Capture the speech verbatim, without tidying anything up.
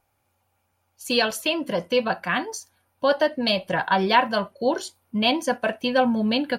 Si el centre té vacants, pot admetre al llarg del curs nens a partir del moment que